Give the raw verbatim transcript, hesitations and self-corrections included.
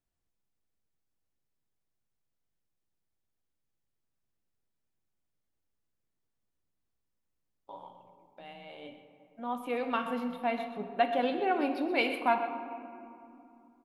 É, nossa, e eu e o Marcos a gente faz, tipo, daqui a literalmente um mês, quase.